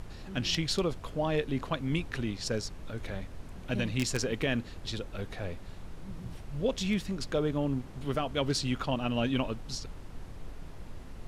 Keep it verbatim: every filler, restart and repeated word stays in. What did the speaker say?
Mm-hmm. And she sort of quietly, quite meekly says, okay. And yeah. then he says it again, and she's like, okay. What do you think's going on without, obviously you can't analyse, you're not a